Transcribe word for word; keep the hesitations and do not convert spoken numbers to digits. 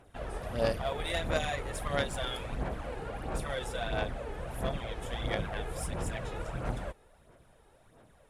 Yeah. Uh, what do you have uh, as far as um, as far as uh, filming? I'm sure you gotta have six sections.